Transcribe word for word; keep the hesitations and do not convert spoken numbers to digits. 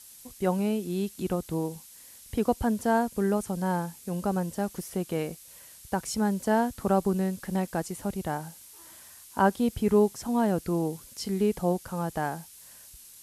명예의 이익 잃어도 비겁한 자 물러서나 용감한 자 굳세게 낙심한 자 돌아보는 그날까지 서리라. 악이 비록 성하여도 진리 더욱 강하다.